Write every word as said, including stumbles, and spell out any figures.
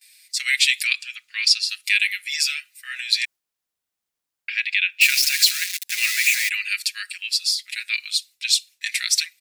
So we actually got through the process of getting a visa for New Zealand. I had to get a chest x-ray. They want to make sure you don't have tuberculosis, which I thought was just interesting.